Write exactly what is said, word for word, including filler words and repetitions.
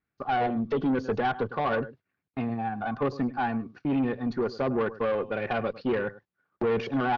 I'm taking this adaptive card and I'm posting, I'm feeding it into a sub workflow that I have up here, which interacts